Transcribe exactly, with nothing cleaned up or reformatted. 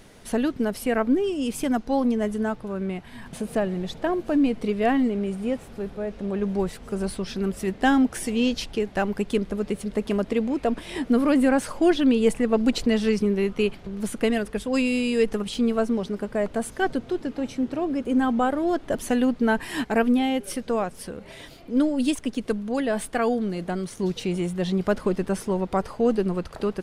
Абсолютно все равны и все наполнены одинаковыми социальными штампами, тривиальными с детства, и поэтому любовь к засушенным цветам, к свечке, там, каким-то вот этим таким атрибутам, но вроде расхожими, если в обычной жизни да, ты высокомерно скажешь, ой-ой-ой, это вообще невозможно, какая тоска, то тут это очень трогает и наоборот абсолютно равняет ситуацию. Ну, есть какие-то более остроумные в данном случае, здесь даже не подходит это слово подходы, но вот кто-то